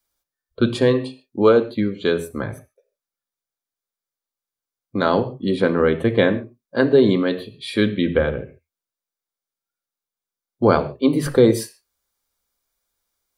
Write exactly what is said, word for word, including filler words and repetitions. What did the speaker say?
to change what you've just masked. Now you generate again and the image should be better. Well, in this case,